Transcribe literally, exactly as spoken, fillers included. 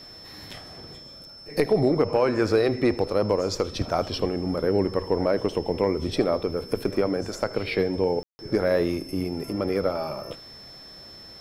E comunque poi gli esempi potrebbero essere citati, sono innumerevoli, perché ormai questo controllo è avvicinato ed effettivamente sta crescendo, direi, in, in maniera